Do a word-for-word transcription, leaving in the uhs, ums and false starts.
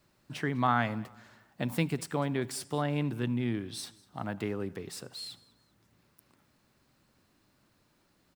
century mind and think it's going to explain the news on a daily basis.